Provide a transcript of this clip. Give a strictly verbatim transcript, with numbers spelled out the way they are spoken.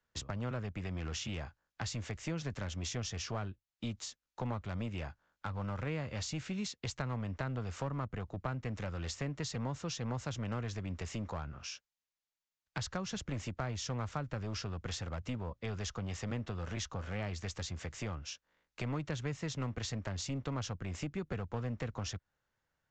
Española de Epidemioloxía, as infeccións de transmisión sexual, I T S, como a clamidia, a gonorrea e a sífilis están aumentando de forma preocupante entre adolescentes e mozos e mozas menores de vinte e cinco anos. As causas principais son a falta de uso do preservativo e o descoñecemento dos riscos reais destas infeccións, que moitas veces non presentan síntomas ao principio pero poden ter consecuencias.